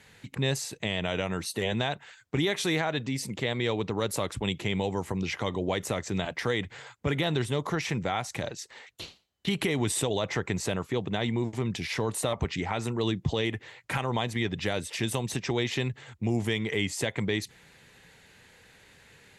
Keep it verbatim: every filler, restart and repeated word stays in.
weakness, and I'd understand that. But he actually had a decent cameo with the Red Sox when he came over from the Chicago White Sox in that trade. But again, there's no Christian Vasquez. Kike was so electric in center field, but now you move him to shortstop, which he hasn't really played. Kind of reminds me of the Jazz Chisholm situation, moving a second base